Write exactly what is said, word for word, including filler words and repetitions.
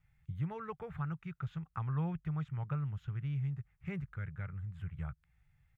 یمو لُکو فنُک یہ قسم عملو تم ٲسۍ مۄغل مصوری ہٕنٛدۍ ہیٚنٛدۍ کٲرگرن ہٕنٛدۍ ذُریات